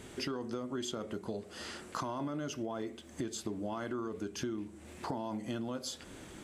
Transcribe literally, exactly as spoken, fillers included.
Of the receptacle. Common is white. It's the wider of the two prong inlets.